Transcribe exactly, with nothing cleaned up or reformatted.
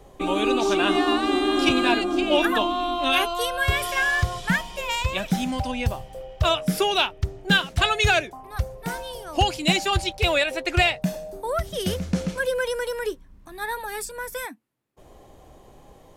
燃えるのかな、気になる。おっと、焼き芋屋さん待って。焼き芋といえば、あ、そうだ、な、頼みがある。な、何よ。包皮燃焼実験をやらせてくれ。包皮？無理無理無理無理。おなら燃やしません。